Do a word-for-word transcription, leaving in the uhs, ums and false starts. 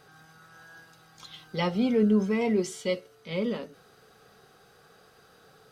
La ville nouvelle s'est, elle